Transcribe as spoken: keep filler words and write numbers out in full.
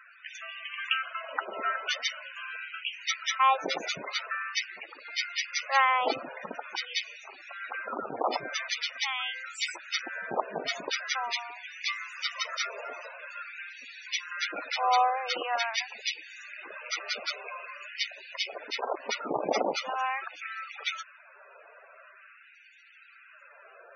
for your